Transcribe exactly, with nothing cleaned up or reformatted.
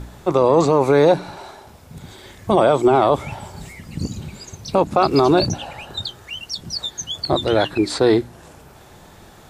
Of those over here. Well, I have now. No pattern on it. Not that I can see.